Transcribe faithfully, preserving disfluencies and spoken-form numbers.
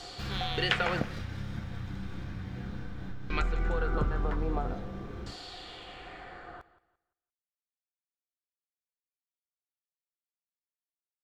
But it's always my supporters don't never mean my love.